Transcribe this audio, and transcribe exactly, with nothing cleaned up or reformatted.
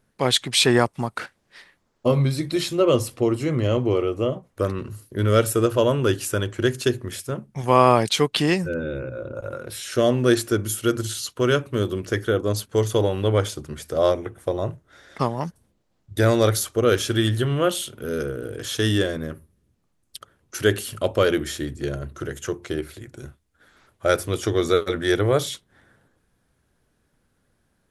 başka bir şey yapmak. Ama müzik dışında ben sporcuyum ya bu arada. Ben üniversitede falan da iki sene kürek çekmiştim. Vay, çok iyi. Ee, şu anda işte bir süredir spor yapmıyordum. Tekrardan spor salonunda başladım işte ağırlık falan. Tamam. Genel olarak spora aşırı ilgim var. Ee, şey yani kürek apayrı bir şeydi ya. Kürek çok keyifliydi. Hayatımda çok özel bir yeri var.